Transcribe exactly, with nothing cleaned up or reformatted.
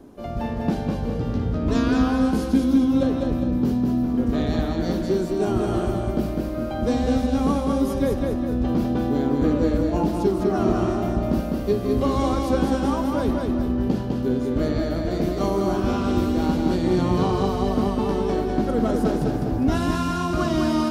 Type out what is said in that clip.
Now it's too late, the damage is done. There's no escape when we want to run. If you fortune or fate, despair me go on. You got me on. Everybody say, say.